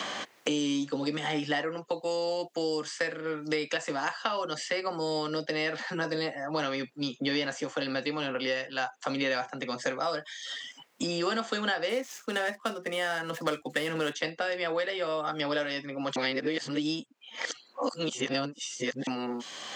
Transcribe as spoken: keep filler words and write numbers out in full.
y como que me aislaron un poco por ser de clase baja o no sé, como no tener, no tener bueno, mi, mi, yo había nacido fuera del matrimonio, en realidad la familia era bastante conservadora. Y bueno, fue una vez, fue una vez cuando tenía, no sé, para el cumpleaños número ochenta de mi abuela, yo a mi abuela ahora ya tiene como ocho años, y